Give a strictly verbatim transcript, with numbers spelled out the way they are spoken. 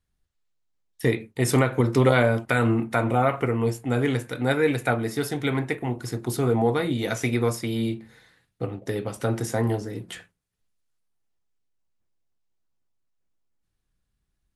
Sí, es una cultura tan, tan rara, pero no es, nadie la, esta- nadie la estableció, simplemente como que se puso de moda y ha seguido así durante bastantes años, de hecho.